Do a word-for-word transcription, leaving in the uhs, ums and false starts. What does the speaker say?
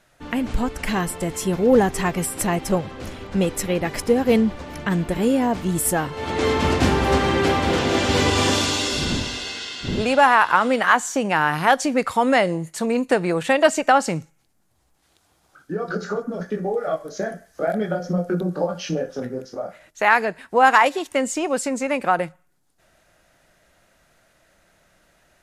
Ein Podcast der Tiroler Tageszeitung mit Redakteurin Andrea Wieser. Lieber Herr Armin Assinger, herzlich willkommen zum Interview. Schön, dass Sie da sind. Ja, grüß Gott nach Tirol, aber sehr freue mich, dass wir ein bisschen Tortschnetzen jetzt war. Sehr gut. Wo erreiche ich denn Sie? Wo sind Sie denn gerade?